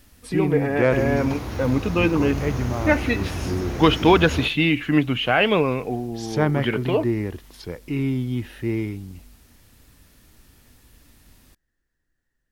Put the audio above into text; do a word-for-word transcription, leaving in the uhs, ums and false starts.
filme. É, é, é muito doido mesmo. É demais. Gostou de assistir os filmes do Shyamalan, o, o diretor?